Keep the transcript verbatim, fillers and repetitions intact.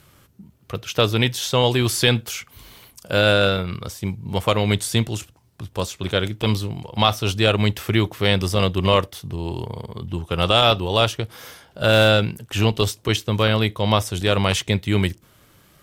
Pronto, os Estados Unidos são ali o centro, uh, assim, de uma forma muito simples, posso explicar aqui. Temos massas de ar muito frio que vêm da zona do norte do, do Canadá, do Alasca, uh, que juntam-se depois também ali com massas de ar mais quente e úmido